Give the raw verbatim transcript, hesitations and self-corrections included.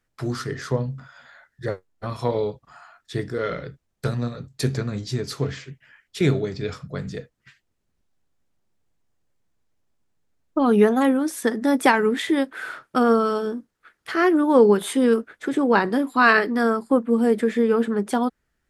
补水霜，然然后这个等等这等等一切的措施，这个我也觉得很关键。哦，原来如此。那假如是，呃，他如果我去出去玩的话，那会不会就是有什么交